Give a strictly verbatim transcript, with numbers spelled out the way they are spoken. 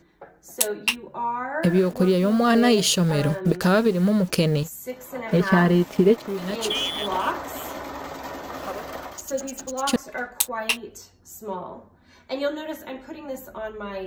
eby'okulya y'omwana y'essomero bikaba birimu mukene ekyareetire kibi nakyo. So these blocks are quite small. And you'll notice I'm putting this on my